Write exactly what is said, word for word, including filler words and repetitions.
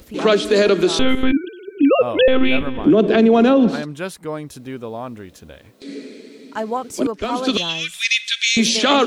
Crush the head of the serpent. Oh, never mind. Not anyone else. I am just going to do the laundry today. I want to apologize. Be sharp.